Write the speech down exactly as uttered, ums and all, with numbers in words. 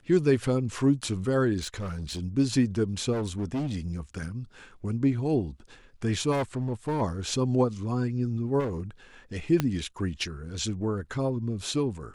Here they found fruits of various kinds, and busied themselves with eating of them, when, behold, they saw from afar, somewhat lying in the road, a hideous creature, as it were a column of silver,